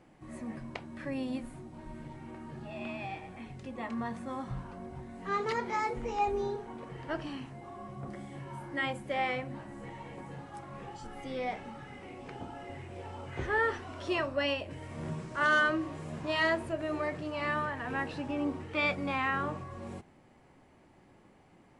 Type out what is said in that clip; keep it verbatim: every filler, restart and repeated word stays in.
Some capris. Yeah, get that muscle. I'm not done, Sammy. Okay. Nice day. You should see it. Huh, can't wait. Um, yeah, so I've been working out and I'm actually getting fit now.